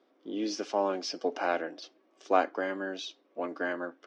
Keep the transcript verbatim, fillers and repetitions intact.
Use the following simple patterns: flat grammars, one grammar